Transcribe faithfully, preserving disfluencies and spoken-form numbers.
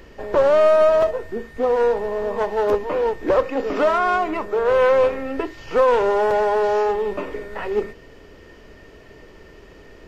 strong. Look inside your man, be strong.